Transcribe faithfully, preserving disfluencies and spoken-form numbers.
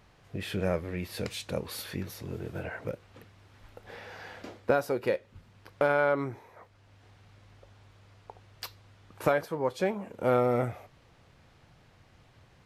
We should have researched those fields a little bit better, but that's okay. Um, thanks for watching. Uh,